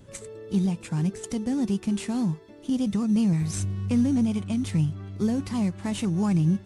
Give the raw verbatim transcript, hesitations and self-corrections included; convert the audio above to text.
electronic stability control, heated door mirrors, illuminated entry, low tire pressure warning,